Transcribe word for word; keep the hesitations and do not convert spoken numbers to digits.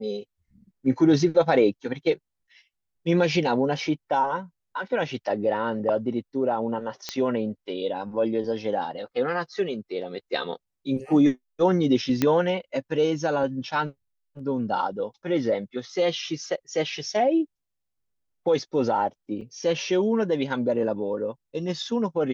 mi, mi incuriosiva parecchio perché mi immaginavo una città, anche una città grande, o addirittura una nazione intera, voglio esagerare, ok? Una nazione intera, mettiamo, in Mhm. cui ogni decisione è presa lanciando un dado. Per esempio, se esci se, se esce sei, puoi sposarti, se esce uno devi cambiare lavoro e nessuno può